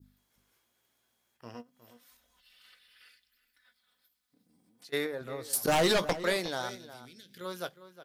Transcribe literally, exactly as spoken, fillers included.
Ujú, ujú. Sí, el rosa. Ahí lo compré en la Divina, creo es la